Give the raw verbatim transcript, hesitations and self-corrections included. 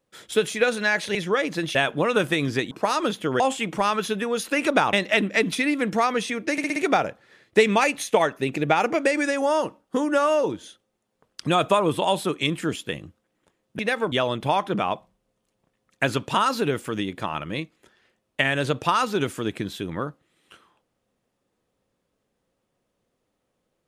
so that she doesn't actually raise rates. And that one of the things that you promised her, all she promised to do was think about it. And, and, and she didn't even promise she would think, think about it. They might start thinking about it, but maybe they won't. Who knows? No, I thought it was also interesting. He never Yellen talked about as a positive for the economy and as a positive for the consumer